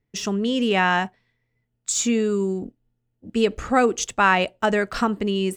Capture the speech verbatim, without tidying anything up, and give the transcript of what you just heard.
social media to be approached by other companies